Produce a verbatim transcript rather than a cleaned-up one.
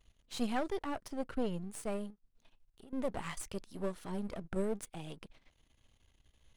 She held it out to the queen, saying, "In the basket you will find a bird's egg.